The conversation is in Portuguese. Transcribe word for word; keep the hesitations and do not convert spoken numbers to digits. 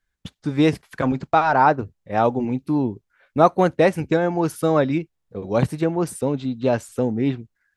Tu vê que fica muito parado. É algo muito. Não acontece, não tem uma emoção ali. Eu gosto de emoção, de, de ação mesmo.